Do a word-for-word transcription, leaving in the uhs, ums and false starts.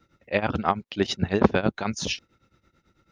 ehrenamtlichen Helfer ganz